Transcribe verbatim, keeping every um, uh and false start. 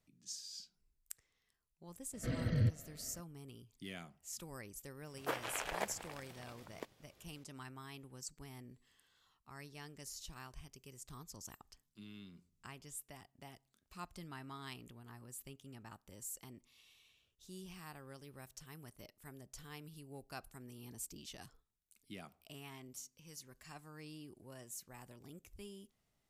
Well, this is hard because there's so many yeah. stories. There really is. One story, though, that, that came to my mind was when our youngest child had to get his tonsils out. Mm. I just, that, that popped in my mind when I was thinking about this. And he had a really rough time with it from the time he woke up from the anesthesia. Yeah. And his recovery was rather lengthy.